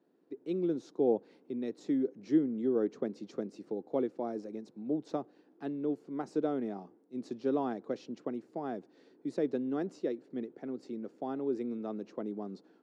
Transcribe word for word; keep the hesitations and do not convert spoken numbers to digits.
The England score in their two June Euro twenty twenty-four qualifiers against Malta and North Macedonia. Into July, question twenty-five. Who saved a ninety-eighth minute penalty in the final as England under twenty-ones